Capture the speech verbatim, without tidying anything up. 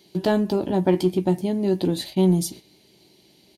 Por lo tanto, la participación de otros genes